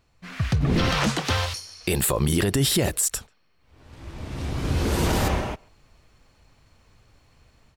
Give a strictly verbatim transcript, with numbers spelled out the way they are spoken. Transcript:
Informiere dich jetzt.